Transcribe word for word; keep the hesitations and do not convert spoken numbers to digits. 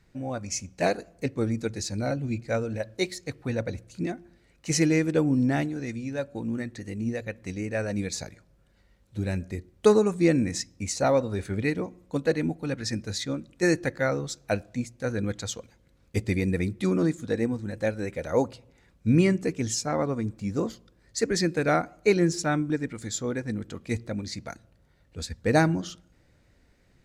Vamos a visitar el pueblito artesanal ubicado en la ex escuela palestina que celebra un año de vida con una entretenida cartelera de aniversario. Durante todos los viernes y sábados de febrero contaremos con la presentación de destacados artistas de nuestra zona. Este viernes veintiuno disfrutaremos de una tarde de karaoke, mientras que el sábado veintidós se presentará el ensamble de profesores de nuestra orquesta municipal. Los esperamos